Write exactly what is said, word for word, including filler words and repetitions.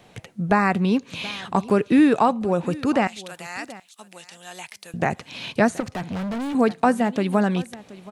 bármi, akkor ő abból, hogy tudást ad át, abból tanul a legtöbbet. Ja, azt szokták mondani, hogy azáltal, hogy valamit